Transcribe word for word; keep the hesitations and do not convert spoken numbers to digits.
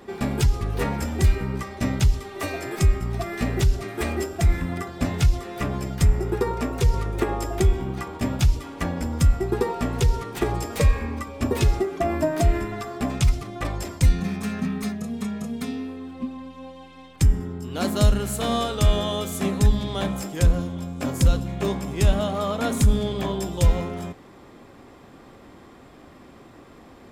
نظر سالاسي أمتك تصدق يا رسول الله.